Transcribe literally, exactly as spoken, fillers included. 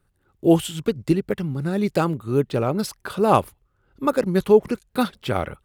اوسُس بہٕ دلہ پیٹھٕ منالی تام گٲڑۍ چلاونس خلاف مگر مےٚ تھووکھ نہٕ کانٛہہ چارہ۔